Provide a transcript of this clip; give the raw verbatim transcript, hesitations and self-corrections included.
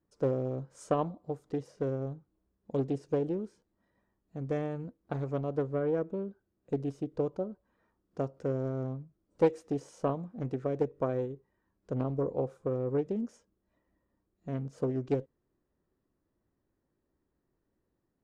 the sum of this uh, all these values, and then I have another variable A D C total that uh, takes this sum and divide it by the number of uh, readings, and so you get